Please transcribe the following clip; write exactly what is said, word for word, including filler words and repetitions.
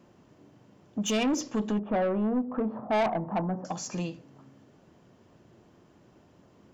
James Puthucheary, Chris Ho and Thomas Oxley.